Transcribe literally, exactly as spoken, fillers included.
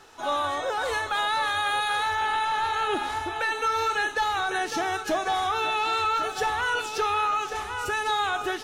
به نور دانش تو را جلب شد صراط